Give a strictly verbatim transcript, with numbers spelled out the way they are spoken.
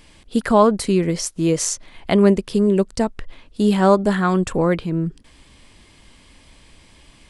He called to Eurystheus, and when the king looked up, he held the hound toward him.